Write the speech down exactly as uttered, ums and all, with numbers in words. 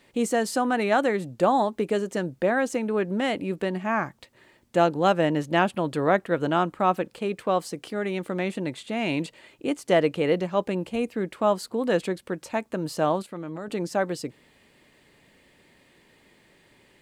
He says so many others don't because it's embarrassing to admit you've been hacked. Doug Levin is national director of the nonprofit K twelve Security Information Exchange. It's dedicated to helping K through twelve school districts protect themselves from emerging cybersecurity.